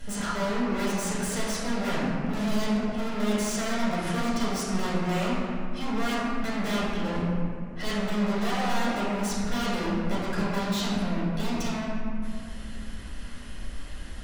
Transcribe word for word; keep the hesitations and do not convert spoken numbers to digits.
As a whole was a successful one, and he made some of the photos my way. He won undoubtedly, had been the leader and was proud of the convention for eighteen